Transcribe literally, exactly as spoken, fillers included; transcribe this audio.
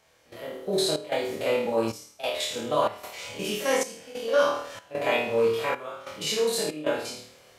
and also gave the Game Boys extra life. If you fancy picking up a Game Boy camera, it should also be noted